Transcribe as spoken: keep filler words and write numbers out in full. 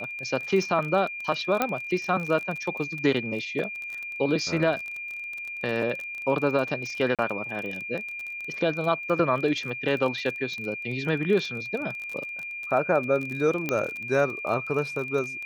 Mesela Tisan'da taş var ama Tisan zaten çok hızlı derinleşiyor. Dolayısıyla evet. e, orada zaten iskeleler var her yerde. İskeleden atladığın anda üç metreye dalış yapıyorsun zaten. Yüzme biliyorsunuz değil mi? Kanka ben biliyorum da diğer arkadaşlar biraz